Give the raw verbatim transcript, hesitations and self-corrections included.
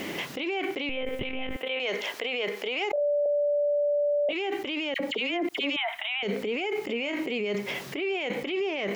Привет, привет, привет, привет, привет, привет. Привет, привет, привет, привет, привет, привет, привет, привет, привет, привет.